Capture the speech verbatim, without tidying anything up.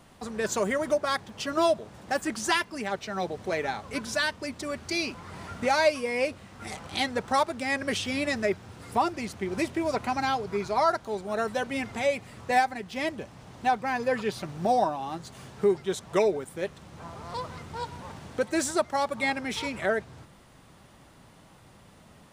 So here we go back to Chernobyl. That's exactly how Chernobyl played out, exactly to a T. The I E A and the propaganda machine, and they fund these people. These people that are coming out with these articles, whatever, they're being paid, they have an agenda. Now granted, there's just some morons who just go with it. But this is a propaganda machine. Eric